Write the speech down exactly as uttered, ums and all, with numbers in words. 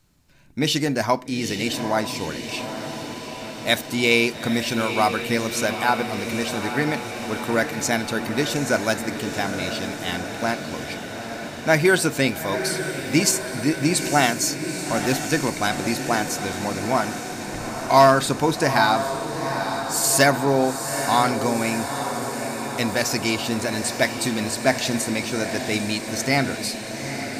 Michigan to help ease a nationwide shortage. F D A Commissioner Robert Califf said Abbott on the condition of the agreement would correct unsanitary conditions that led to the contamination and plant closure. Now here's the thing, folks. These th these plants, or this particular plant, but these plants, there's more than one, are supposed to have several ongoing investigations and inspect to inspections to make sure that, that they meet the standards.